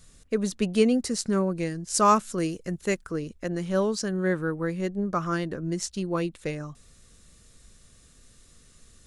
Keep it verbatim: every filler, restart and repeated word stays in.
It was beginning to snow again, softly and thickly, and the hills and river were hidden behind a misty white veil.